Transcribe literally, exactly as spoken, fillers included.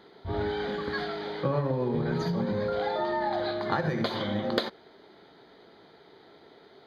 Oh, that's funny. I think it's funny.